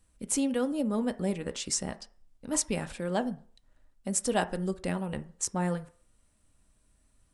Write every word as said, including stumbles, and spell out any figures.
It seemed only a moment later that she said, "It must be after eleven," and stood up and looked down on him, smiling.